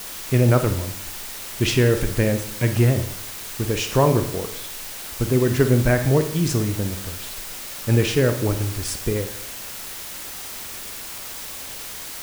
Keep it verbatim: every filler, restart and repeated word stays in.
In another month, the sheriff advanced again with a stronger force, but they were driven back more easily than the first, and the sheriff was in despair.